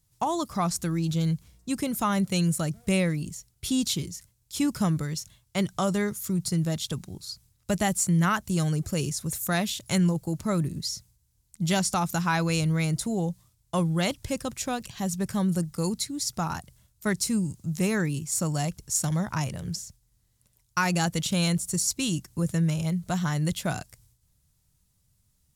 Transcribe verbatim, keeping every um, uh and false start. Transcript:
All across the region, you can find things like berries, peaches, cucumbers, and other fruits and vegetables. But that's not the only place with fresh and local produce. Just off the highway in Rantoul, a red pickup truck has become the go-to spot for two very select summer items. I got the chance to speak with the man behind the truck.